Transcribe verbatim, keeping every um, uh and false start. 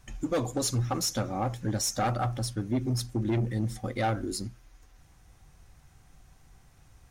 Mit übergroßem Hamsterrad will das Start-up das Bewegungsproblem in V R lösen.